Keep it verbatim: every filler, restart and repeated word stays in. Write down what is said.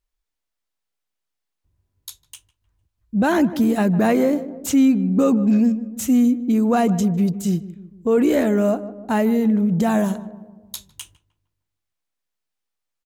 Báńkì Àgbáyé ti gbógun ti ìwà jìbìtì orí ẹ̀rọ ayélujára.